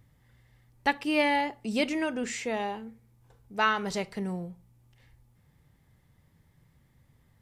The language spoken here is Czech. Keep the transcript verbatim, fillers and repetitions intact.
tak je jednoduše vám řeknu.